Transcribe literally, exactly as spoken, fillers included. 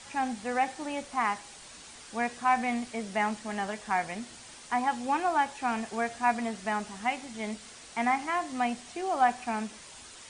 electrons directly attack where carbon is bound to another carbon. I have one electron where carbon is bound to hydrogen, and I have my two electrons